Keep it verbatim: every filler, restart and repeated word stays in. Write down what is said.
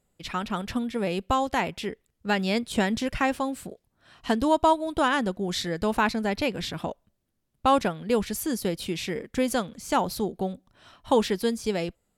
常常称之为包代制，晚年全支开封府。很多包公断案的故事都发生在这个时候。包拯六十四岁去世，追赠孝肃公，后世尊其为